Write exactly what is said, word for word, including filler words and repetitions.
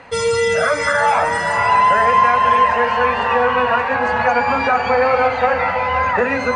They're heading down to the X-race, ladies and gentlemen. My goodness, we got a blue dot Toyota truck. It is a